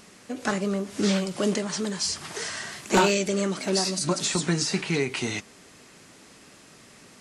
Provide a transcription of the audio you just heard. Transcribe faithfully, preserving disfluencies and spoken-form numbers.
Para que me, me cuente más o menos de ah, qué teníamos que hablar nosotros. Yo pensé que... que...